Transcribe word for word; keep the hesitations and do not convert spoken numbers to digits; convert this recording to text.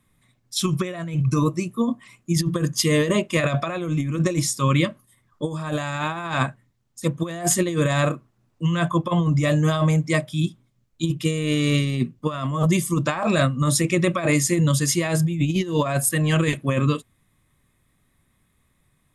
súper anecdótico y súper chévere, quedará para los libros de la historia. Ojalá se pueda celebrar una Copa Mundial nuevamente aquí y que podamos disfrutarla. No sé qué te parece, no sé si has vivido o has tenido recuerdos